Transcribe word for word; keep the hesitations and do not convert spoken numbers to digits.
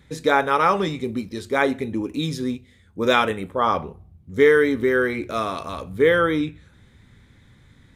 This guy, not only you can beat this guy, you can do it easily without any problem. Very, very, uh, uh, very